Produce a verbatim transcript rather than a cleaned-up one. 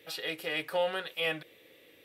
aka Coleman, and